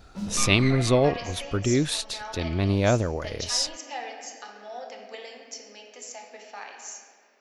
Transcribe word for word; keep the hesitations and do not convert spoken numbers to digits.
The same result was produced in many other ways. Japanese parents are more than willing to make the sacrifice.